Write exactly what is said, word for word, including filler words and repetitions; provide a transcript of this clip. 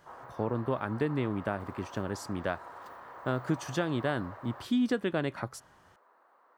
거론도 안 된 내용이다 이렇게 주장을 했습니다. 그 주장이란 이 피의자들 간의 각